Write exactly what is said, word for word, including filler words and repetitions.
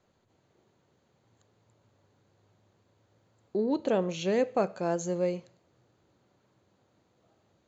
утром же показывай